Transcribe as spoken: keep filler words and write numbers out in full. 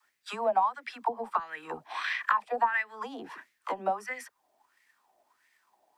you and all the people who follow you. After that I will leave." Then Moses